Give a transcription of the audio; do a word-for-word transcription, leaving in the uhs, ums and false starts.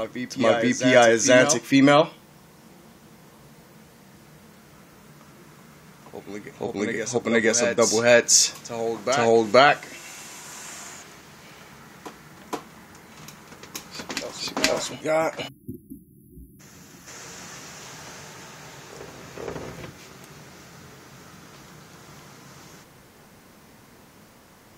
My V P I, my V P I is Xantic female. Hoping to get, hoping to get, hoping to get some double heads to hold back. To hold back. See what else we got.